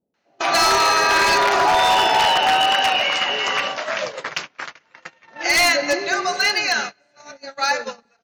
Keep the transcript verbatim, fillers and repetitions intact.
And the new millennium saw the arrival of the